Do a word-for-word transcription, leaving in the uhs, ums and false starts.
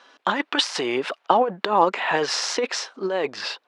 I perceive our dog has six legs.